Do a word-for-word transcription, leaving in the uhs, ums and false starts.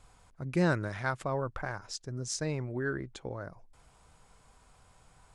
Again a half hour passed in the same weary toil.